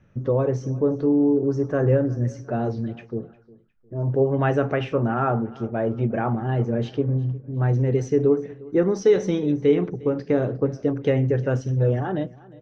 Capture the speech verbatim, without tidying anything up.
vitória, assim, quanto os italianos nesse caso, né? Tipo, é um povo mais apaixonado, que vai vibrar mais, eu acho que é mais merecedor. E eu não sei, assim, em tempo, quanto que a, quanto tempo que a Inter tá sem ganhar, né?